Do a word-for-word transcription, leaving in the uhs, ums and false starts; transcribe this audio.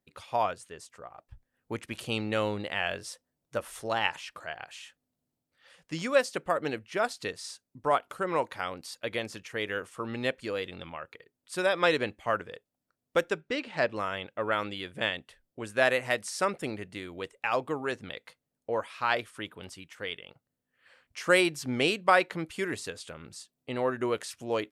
caused this drop, which became known as the flash crash. The U S Department of Justice brought criminal counts against the trader for manipulating the market, so that might have been part of it. But the big headline around the event was that it had something to do with algorithmic or high-frequency trading, trades made by computer systems in order to exploit